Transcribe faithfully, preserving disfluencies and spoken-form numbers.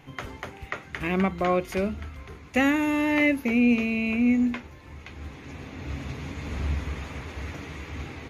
I'm about to dive in.